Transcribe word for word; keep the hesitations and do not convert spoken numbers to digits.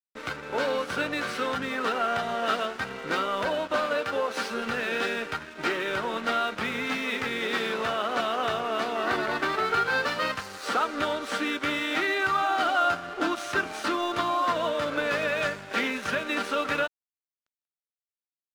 O Zenico mila, na obale Bosne, gdje ona bila. Sa mnom si bila u srcu mome, ti Zenico grada.